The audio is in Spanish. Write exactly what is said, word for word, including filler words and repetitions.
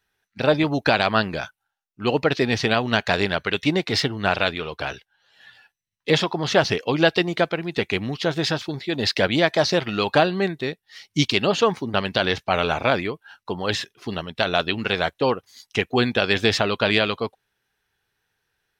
Radio Bucaramanga. Luego pertenecerá a una cadena, pero tiene que ser una radio local. ¿Eso cómo se hace? Hoy la técnica permite que muchas de esas funciones que había que hacer localmente y que no son fundamentales para la radio, como es fundamental la de un redactor que cuenta desde esa localidad lo que